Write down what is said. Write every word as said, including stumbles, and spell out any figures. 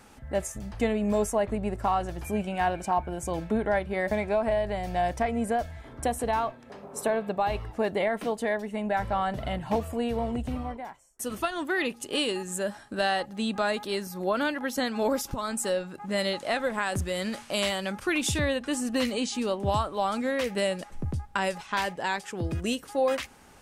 That's going to be most likely be the cause if it's leaking out of the top of this little boot right here. We're going to go ahead and uh, tighten these up, test it out, start up the bike, put the air filter, everything back on, and hopefully it won't leak any more gas. So the final verdict is that the bike is one hundred percent more responsive than it ever has been, and I'm pretty sure that this has been an issue a lot longer than I've had the actual leak for.